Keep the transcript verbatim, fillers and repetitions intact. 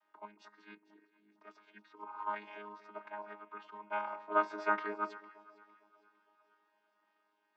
points because it, it does a few sort of high hills to look out over Bristol and Bath. Well, that's exactly that's